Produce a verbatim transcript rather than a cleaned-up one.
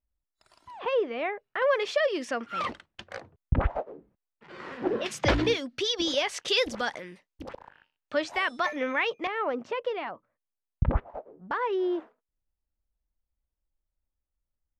Hey there, I want to show you something. It's the new P B S Kids button. Push that button right now and check it out. Bye.